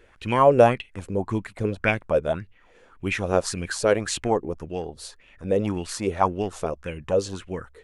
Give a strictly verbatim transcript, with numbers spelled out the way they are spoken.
Tomorrow night, if Mokuki comes back by then, we shall have some exciting sport with the wolves, and then you will see how Wolf out there does his work.